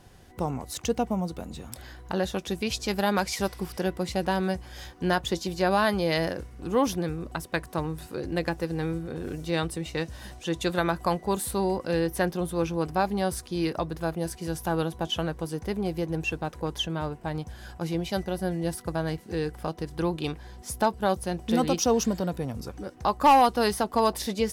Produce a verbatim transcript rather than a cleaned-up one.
pomoc. Czy ta pomoc będzie? Ależ oczywiście w ramach środków, które posiadamy na przeciwdziałanie różnym aspektom negatywnym dziejącym się w życiu, w ramach konkursu centrum złożyło dwa wnioski. Obydwa wnioski zostały rozpatrzone pozytywnie. W jednym przypadku otrzymały panie osiemdziesiąt procent wnioskowanej kwoty, w drugim sto procent. Czyli no to przełóżmy to na pieniądze. Około, to jest około trzydzieści